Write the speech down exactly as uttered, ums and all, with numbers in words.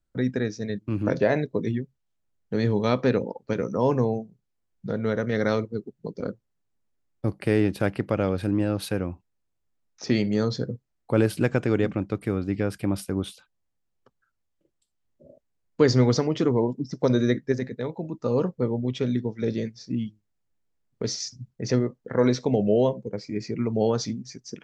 Play tres en el, Ujú. allá en el colegio, no me jugaba, pero, pero no, no, no, no era mi agrado el juego como tal. Ok, o sea que para vos el miedo cero. Sí, miedo cero. ¿Cuál es la categoría de pronto que vos digas que más te gusta? Pues me gustan mucho los juegos, cuando desde, desde que tengo computador juego mucho el League of Legends y pues ese rol es como MOBA, por así decirlo, MOBA, sí, se, se